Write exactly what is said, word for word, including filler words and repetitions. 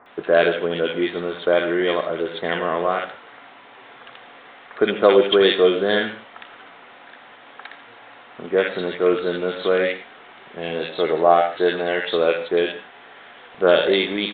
With that, as we end up using this battery or this camera a lot. Couldn't tell which way it goes in. I'm guessing it goes in this way, and it sort of locks in there, so that's good. The A V